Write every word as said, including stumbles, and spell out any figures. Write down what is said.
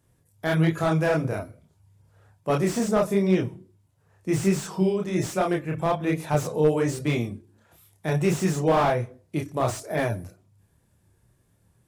and we condemn them. But this is nothing new. This is who the Islamic Republic has always been, and this is why it must end.